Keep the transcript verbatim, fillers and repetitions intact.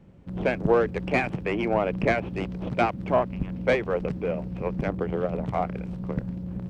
sent word to Cassidy. He wanted Cassidy to stop talking in favor of the bill, so tempers are rather high, that's clear.